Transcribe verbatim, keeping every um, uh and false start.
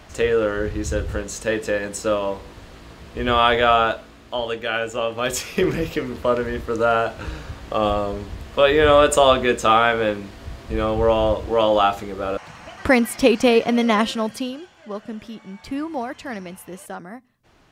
Taylor, he said Prince Tay Tay, and so, you know, I got all the guys on my team making fun of me for that. Um, but you know, it's all a good time, and you know, we're all we're all laughing about it. Prince Tay Tay and the national team will compete in two more tournaments this summer.